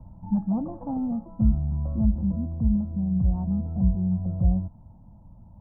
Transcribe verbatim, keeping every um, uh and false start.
mit wundervollen Gästen, die uns in die Themen mitnehmen werden, in denen wir selbst